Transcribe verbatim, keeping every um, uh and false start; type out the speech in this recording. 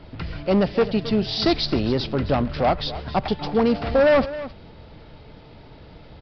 And the fifty-two sixty is for dump trucks up to twenty-four